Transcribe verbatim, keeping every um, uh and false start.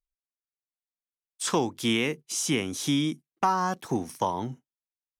醋梘咸稀巴土房。